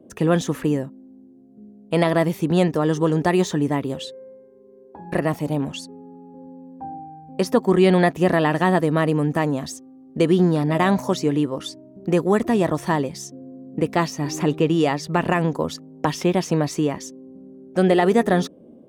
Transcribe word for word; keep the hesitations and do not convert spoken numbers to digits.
que lo han sufrido. En agradecimiento a los voluntarios solidarios. Renaceremos. Esto ocurrió en una tierra alargada de mar y montañas, de viña, naranjos y olivos, de huerta y arrozales, de casas, alquerías, barrancos, paseras y masías, donde la vida transcurre